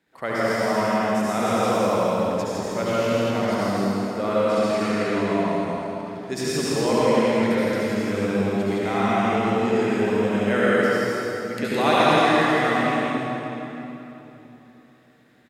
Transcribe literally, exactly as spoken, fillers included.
Crisis line is not a telephone, it's a professional counseling done securely alone. This is a broad-ranging expertise available which we not only available in areas. We can log in